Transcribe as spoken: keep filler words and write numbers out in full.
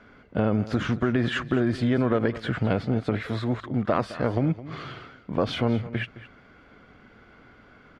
ähm, zu schubladisieren oder wegzuschmeißen. Jetzt habe ich versucht, um das herum, was schon